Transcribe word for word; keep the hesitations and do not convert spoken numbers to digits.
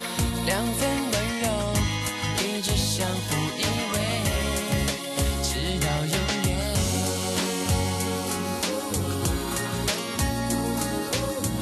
两份温柔一直相互依偎，直到永远。